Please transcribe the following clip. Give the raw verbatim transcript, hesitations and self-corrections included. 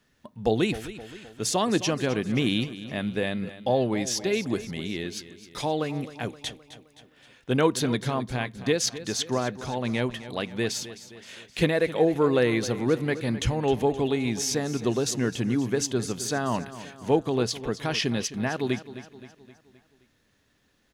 Belief. The song that jumped out at me and then always stayed with me is Calling Out. The notes in the compact disc describe calling out like this. Kinetic overlays of rhythmic and tonal vocalese send the listener to new vistas of sound. Vocalist, percussionist Natalie...